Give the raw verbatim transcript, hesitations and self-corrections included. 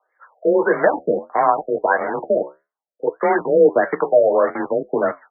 There was a mention on his dynamic force. The story goes that Pickleball was eventually